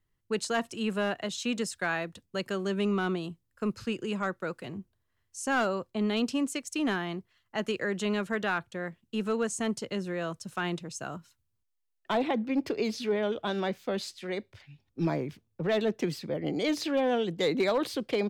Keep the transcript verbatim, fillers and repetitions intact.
which left Eva, as she described, like a living mummy, completely heartbroken. So, in nineteen sixty-nine, at the urging of her doctor, Eva was sent to Israel to find herself. I had been to Israel on my first trip. My relatives were in Israel. They, they also came